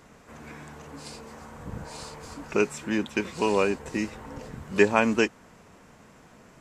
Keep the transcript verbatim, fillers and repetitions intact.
That's beautiful, I T. Behind the